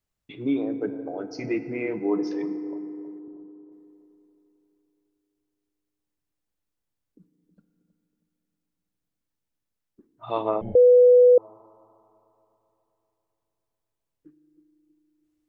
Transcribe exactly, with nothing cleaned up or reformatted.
देखनी है, बट कौन सी देखनी है वो डिसाइड नहीं हुआ। हाँ हाँ।